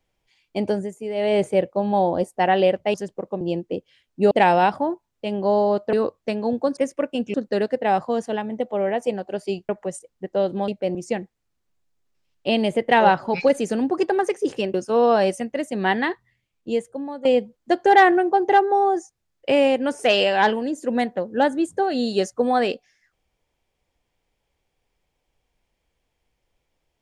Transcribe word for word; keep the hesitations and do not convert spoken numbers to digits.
Entonces sí debe de ser como estar alerta y eso es por conveniente. Yo trabajo, tengo otro, tengo un consultorio, es porque incluso el consultorio que trabajo es solamente por horas y en otro sí, pero pues de todos modos y pensión. En ese trabajo, okay. Pues sí, son un poquito más exigentes, eso es entre semana y es como de, doctora, no encontramos, eh, no sé, algún instrumento, ¿lo has visto? Y es como de...